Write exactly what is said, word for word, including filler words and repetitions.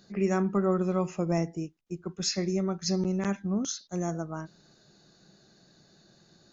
cridant per ordre alfabètic i que passaríem a examinar-nos allà davant.